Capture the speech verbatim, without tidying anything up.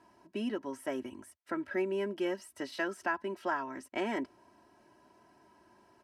Beatable savings, from premium gifts to show-stopping flowers, and